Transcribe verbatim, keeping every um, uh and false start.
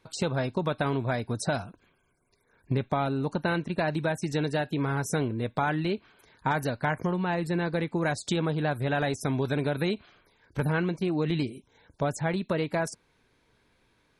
लक्ष्य भएको बताउनु भएको छ। नेपाल लोकतान्त्रिक आदिवासी जनजाति महासंघ नेपालले आज काठमाडौँमा आयोजना गरेको राष्ट्रिय महिला भेलालाई सम्बोधन गर्दै प्रधानमन्त्री ओलीले पछाडि परेका